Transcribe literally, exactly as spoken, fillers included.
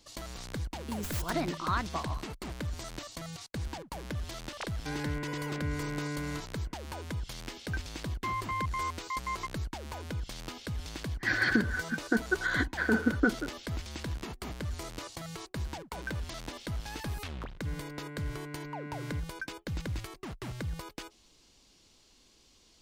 What an oddball.